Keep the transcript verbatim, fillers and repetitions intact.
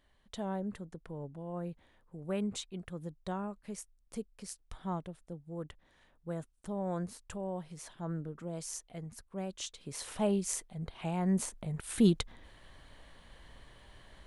time to the poor boy, who went into the darkest, thickest part of the wood, where thorns tore his humble dress and scratched his face and hands and feet.